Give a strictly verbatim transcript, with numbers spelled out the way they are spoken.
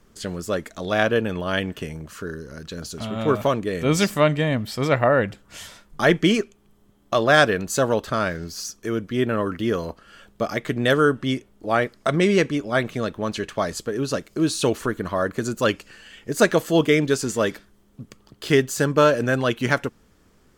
was like Aladdin and Lion King for uh, Genesis, which uh, were fun games. Those are fun games. Those are hard. I beat Aladdin several times. It would be an ordeal, but I could never beat Lion. Uh, maybe I beat Lion King like once or twice, but it was like it was so freaking hard because it's like it's like a full game just as like kid Simba, and then like you have to